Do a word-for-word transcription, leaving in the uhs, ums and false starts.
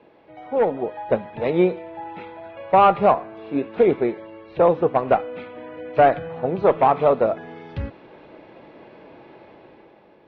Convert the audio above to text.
错误等原因，发票需退回销售方的，在红色发票的